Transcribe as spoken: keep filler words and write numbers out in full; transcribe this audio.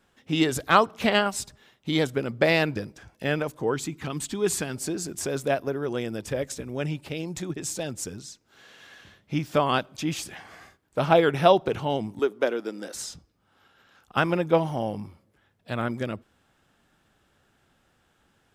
He is outcast. He has been abandoned. And of course, he comes to his senses. It says that literally in the text. And when he came to his senses, he thought, geez, the hired help at home lived better than this. I'm going to go home and I'm going to